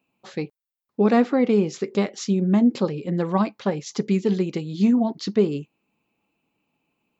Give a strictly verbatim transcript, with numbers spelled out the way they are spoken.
Whatever it is that gets you mentally in the right place to be the leader you want to be.